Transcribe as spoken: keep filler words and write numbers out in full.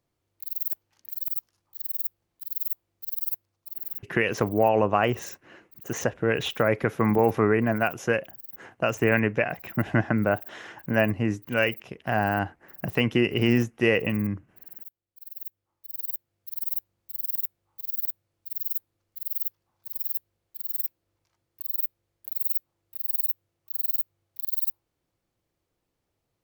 He creates a wall of ice to separate Stryker from Wolverine, and that's it. That's the only bit I can remember. And then he's like, uh, I think he, he's dating.